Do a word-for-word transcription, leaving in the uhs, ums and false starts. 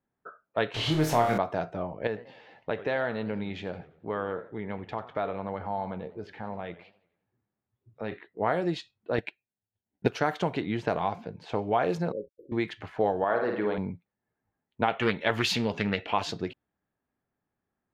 Like he was talking about that though. It, like there in Indonesia, where we, you know, we talked about it on the way home, and it was kind of like, like why are these like the tracks don't get used that often? So why isn't it like two weeks before? Why are they doing not doing every single thing they possibly can?